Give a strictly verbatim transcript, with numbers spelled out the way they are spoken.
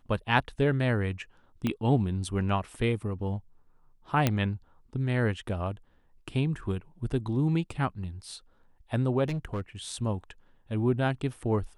But at their marriage the omens were not favorable. Hymen, the marriage god, came to it with a gloomy countenance, and the wedding torches smoked and would not give forth